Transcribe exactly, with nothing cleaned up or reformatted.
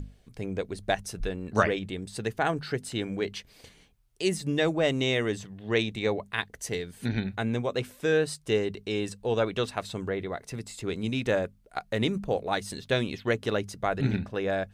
something that was better than right. radium. So they found tritium, which is nowhere near as radioactive. Mm-hmm. And then what they first did is, although it does have some radioactivity to it, and you need a an import license, don't you? It's regulated by the mm-hmm. Nuclear